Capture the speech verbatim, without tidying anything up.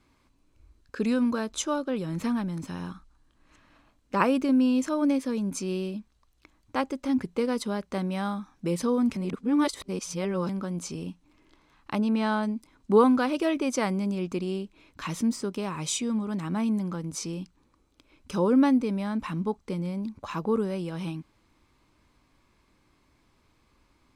그리움과 추억을 연상하면서요. 나이듦이 서운해서인지 따뜻한 그때가 좋았다며 매서운 견해로 훌륭할 수 있는 건지 아니면 무언가 해결되지 않는 일들이 가슴속에 아쉬움으로 남아있는 건지 겨울만 되면 반복되는 과거로의 여행.